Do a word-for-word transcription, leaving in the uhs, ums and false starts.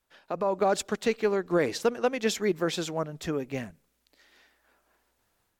about God's particular grace. Let me, let me just read verses one and two again.